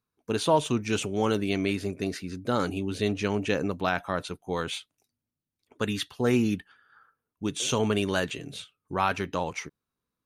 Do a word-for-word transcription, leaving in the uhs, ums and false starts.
but it's also just one of the amazing things he's done. He was in Joan Jett and the Blackhearts, of course, but he's played with so many legends. Roger Daltrey,